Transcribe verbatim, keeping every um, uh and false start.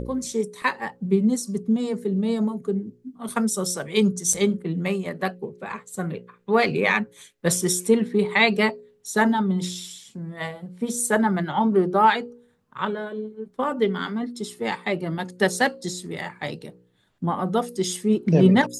يكونش يتحقق بنسبة مية في المية، ممكن خمسة وسبعين تسعين في المية، ده في أحسن الأحوال يعني. بس ستيل في حاجة سنة مش في سنة من عمري ضاعت على الفاضي، ما عملتش فيها حاجة، ما اكتسبتش فيها حاجة، ما أضفتش فيه تمام. لنفسي